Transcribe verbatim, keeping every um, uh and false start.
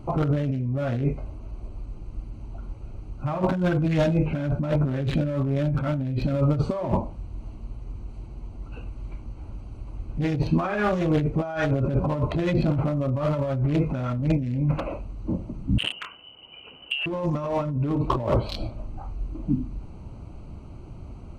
cultivating light, how can there be any transmigration or reincarnation of the soul? He smilingly replied with a quotation from the Bhagavad Gita, meaning, "You will know in due course."